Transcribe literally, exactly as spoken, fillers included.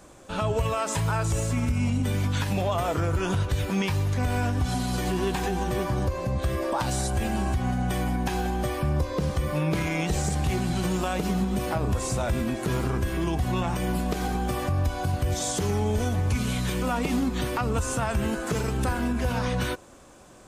Hawelas asih moarer nikah dede pasti miskin lain alasan kerluhlah sugih lain alasan kertangga